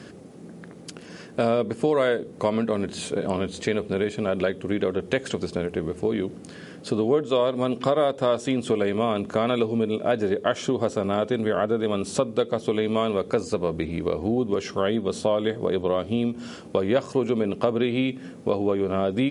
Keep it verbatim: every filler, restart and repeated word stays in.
Uh, before I comment on its on its chain of narration, I'd like to read out a text of this narrative before you. So the words are: Man qara Tasin Sulaiman kana lahu min al-ajri ashru hasanatin bi adadi man saddaqa Sulaiman wa kazzaba bihi wa Hud wa Shu'aib wa Salih wa Ibrahim wa yakhruju min qabrihi wa huwa yunadi